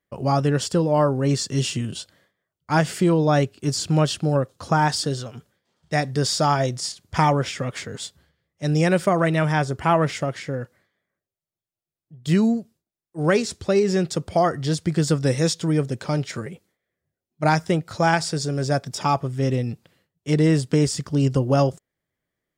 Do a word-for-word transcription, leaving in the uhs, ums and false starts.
while there still are race issues, I feel like it's much more classism that decides power structures. And the N F L right now has a power structure. Do race plays into part just because of the history of the country. But I think classism is at the top of it, and it is basically the wealth.